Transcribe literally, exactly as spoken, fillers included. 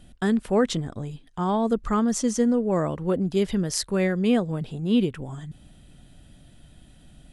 Unfortunately, all the promises in the world wouldn't give him a square meal when he needed one.